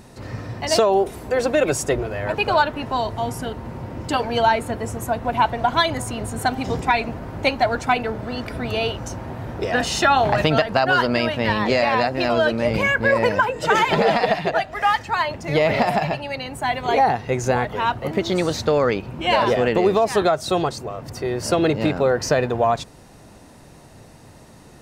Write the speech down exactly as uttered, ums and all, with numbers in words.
And so I, there's a bit of a stigma there. I think a lot of people also don't realize that this is like what happened behind the scenes. So some people try and think that we're trying to recreate yeah. the show. I think that, like, that was the main thing. That. Yeah, yeah, I think that was like, the main. You can't ruin yeah. my childhood. Like, we're not trying to. Yeah. We're just giving you an insight of like yeah, exactly. what happened. We're pitching you a story. Yeah, That's yeah. what it but is. we've also yeah. got so much love too. So many yeah. people are excited to watch.